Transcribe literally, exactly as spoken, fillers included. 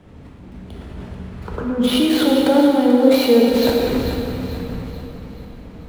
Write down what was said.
включи султан моего сердца.